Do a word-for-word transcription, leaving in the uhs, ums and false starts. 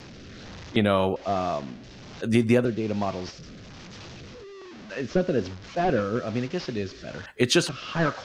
you know, um, the the other data models. It's not that it's better. I mean, I guess it is better. It's just a higher